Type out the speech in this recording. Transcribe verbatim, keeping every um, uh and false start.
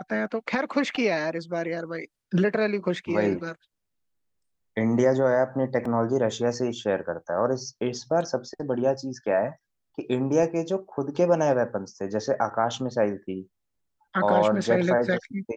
बताया तो खैर खुश किया यार इस बार यार भाई। लिटरली खुश किया इस वही, बार। इंडिया जो है अपनी टेक्नोलॉजी रशिया से ही शेयर करता है। और इस इस बार सबसे बढ़िया चीज क्या है कि इंडिया के जो खुद के बनाए वेपन्स थे, जैसे आकाश मिसाइल थी आकाश और जेट मिसाइल फाइटर्स एग्जैक्टली।